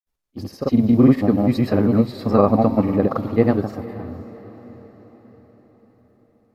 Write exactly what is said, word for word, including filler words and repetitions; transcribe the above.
Il sortit brusquement du salon sans avoir entendu la prière de sa femme.